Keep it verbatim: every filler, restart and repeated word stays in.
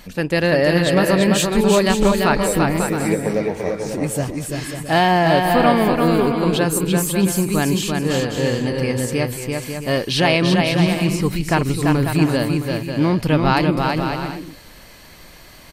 Portanto, era, eras mais ou menos tu a olhar para o fax, não é? Exato. Foram, como já se disse, vinte e cinco anos na T S F. Já é muito difícil ficarmos uma vida num trabalho.